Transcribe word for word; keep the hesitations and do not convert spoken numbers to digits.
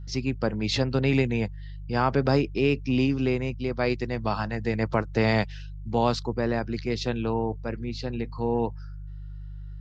किसी की परमिशन तो नहीं लेनी है। यहाँ पे भाई एक लीव लेने के लिए भाई इतने बहाने देने पड़ते हैं। बॉस को पहले एप्लीकेशन लो, परमिशन लिखो।